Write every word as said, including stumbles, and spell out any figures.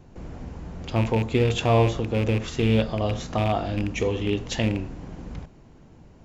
Tom Ford Charles Augustus and Georgette Chen.